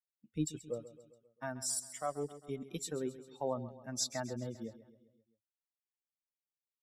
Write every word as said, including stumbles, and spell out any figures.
Petersburg, and traveled in Italy, Holland, and Scandinavia.